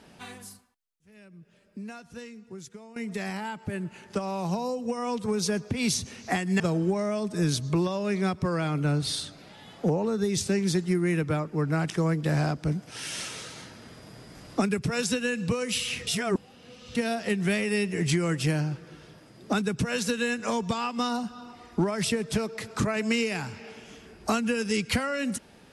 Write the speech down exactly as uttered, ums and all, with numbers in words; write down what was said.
Nothing was going to happen. The whole world was at peace, and the world is blowing up around us. All of these things that you read about were not going to happen. Under President Bush, Russia invaded Georgia. Under President Obama, Russia took Crimea. Under the current